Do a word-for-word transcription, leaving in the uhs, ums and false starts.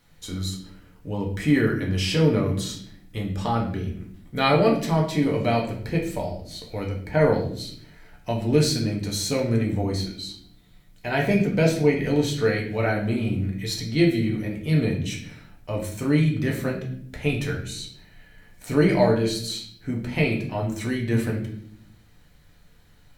will appear in the show notes in Podbean. Now, I want to talk to you about the pitfalls or the perils of listening to so many voices. And I think the best way to illustrate what I mean is to give you an image of three different painters, three artists who paint on three different